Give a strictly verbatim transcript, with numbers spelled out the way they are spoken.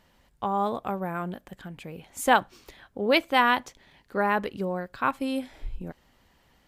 all around the country. So with that, grab your coffee, your